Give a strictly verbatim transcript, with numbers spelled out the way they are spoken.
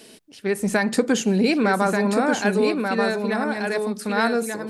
ich will jetzt nicht sagen typischem Leben, aber so, ne? typischen also Leben, viele, aber so, viele ne? haben ja ein also sehr funktionales, viele, viele